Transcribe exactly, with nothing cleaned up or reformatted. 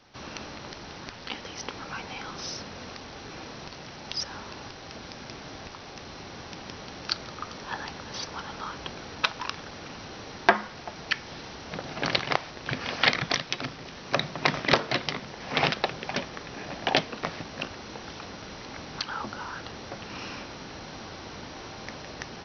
These are my nails. So I like this one a lot. Oh God.